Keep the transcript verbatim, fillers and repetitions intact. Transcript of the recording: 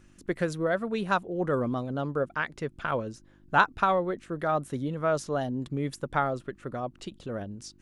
It's because wherever we have order among a number of active powers, that power which regards the universal end moves the powers which regard particular ends.